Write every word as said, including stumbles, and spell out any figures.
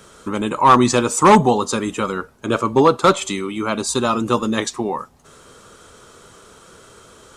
invented, armies had to throw bullets at each other, and if a bullet touched you, you had to sit out until the next war.